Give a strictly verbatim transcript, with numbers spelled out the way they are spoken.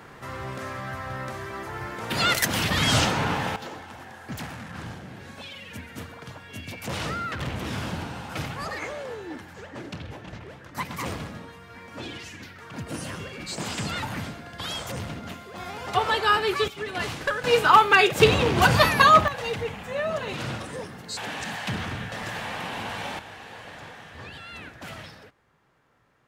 Oh my god, I just realized Kirby's on my team! What the hell am I even doing?